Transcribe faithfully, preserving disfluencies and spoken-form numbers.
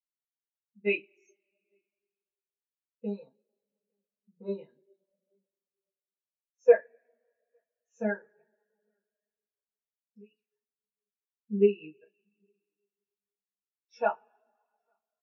base, ban, ban, serve, serve, leave, leave, chop,